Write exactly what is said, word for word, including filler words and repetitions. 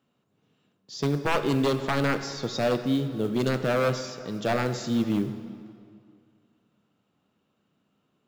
Singapore Indian Fine Arts Society, Novena Terrace, and Jalan Seaview.